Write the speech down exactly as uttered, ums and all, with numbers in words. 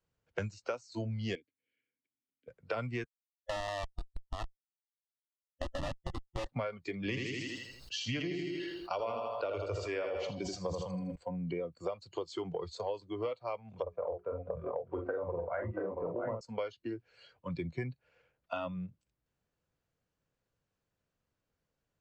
Wenn sich das summiert, dann wird mal mit dem Licht schwierig, aber dadurch, dass wir ja auch schon ein bisschen was von, von der Gesamtsituation bei euch zu Hause gehört haben, was ja auch dann also auch wohl darauf eingehen, mit der Oma zum Beispiel und dem Kind, ähm,